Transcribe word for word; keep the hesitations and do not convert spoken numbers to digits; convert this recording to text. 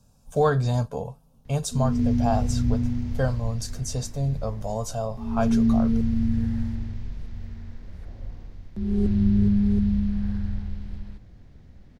For example, ants mark their paths with pheromones consisting of volatile hydrocarbon.